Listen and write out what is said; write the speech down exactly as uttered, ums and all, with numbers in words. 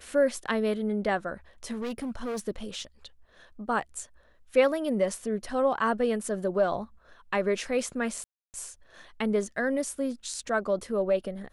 First, I made an endeavor to recompose the patient, but, failing in this through total abeyance of the will, I retraced my steps and as earnestly struggled to awaken him.